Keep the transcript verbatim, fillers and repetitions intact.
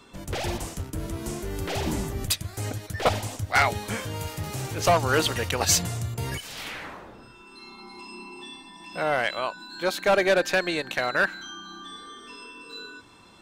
Wow. This armor is ridiculous. Alright, well, just gotta get a Temmie encounter.